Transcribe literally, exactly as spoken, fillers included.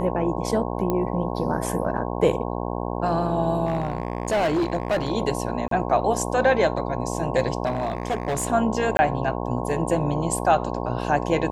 すればいいでしょっていう雰囲気はすごいあって。あじゃあやっぱりいいですよね。なんかオーストラリアとかに住んでる人も結構さんじゅう代になっても全然ミニスカートとか履ける